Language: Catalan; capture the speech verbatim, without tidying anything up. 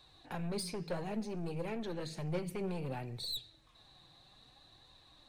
amb més ciutadans immigrants o descendents d'immigrants.